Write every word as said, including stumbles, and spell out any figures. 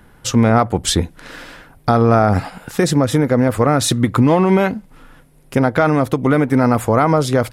με άποψη. Αλλά θέση μας είναι καμιά φορά να συμπυκνώνουμε και να κάνουμε αυτό που λέμε την αναφορά μας για